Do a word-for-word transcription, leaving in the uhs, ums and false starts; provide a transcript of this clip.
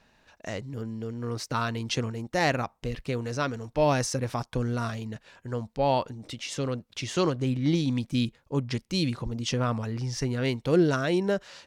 eh, non, non, non sta né in cielo né in terra, perché un esame non può essere fatto online, non può, ci sono, ci sono dei limiti oggettivi, come dicevamo, all'insegnamento online,